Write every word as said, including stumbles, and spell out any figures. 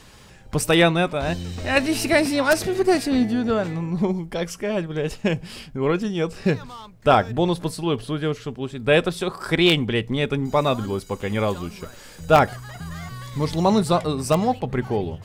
Постоянно это, а? Я нифига не вас, блядь, индивидуально. Ну, как сказать, блядь. Вроде нет. Так, бонус поцелуй, поцелуй девушку, чтобы получить. Да это все хрень, блядь, мне это не понадобилось пока ни разу еще. Так, может ломануть за замок по приколу?